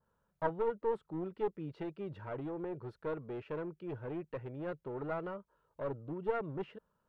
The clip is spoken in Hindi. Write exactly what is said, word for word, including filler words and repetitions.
अव्वल तो स्कूल के पीछे की झाड़ियों में घुसकर बेशरम की हरी टहनियाँ तोड़ लाना और दूजा मिश्र